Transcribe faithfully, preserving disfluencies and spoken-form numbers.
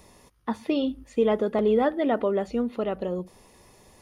Así, si la totalidad de la población fuera productiva